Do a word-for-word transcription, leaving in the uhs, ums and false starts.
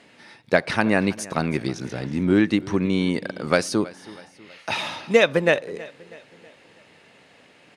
Da kann ja nichts dran gewesen sein. Die Mülldeponie, weißt du. Ja, wenn der...